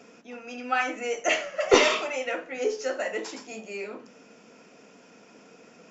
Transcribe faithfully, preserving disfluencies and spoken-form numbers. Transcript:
you minimize it and then put it in the fridge just like the tricky game.